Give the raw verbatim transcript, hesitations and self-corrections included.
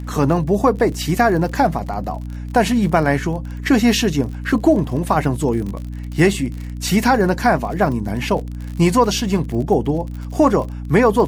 可能不会被其他人的看法打倒，但是一般来说，这些事情是共同发生作用的。也许其他人的看法让你难受，你做的事情不够多，或者没有做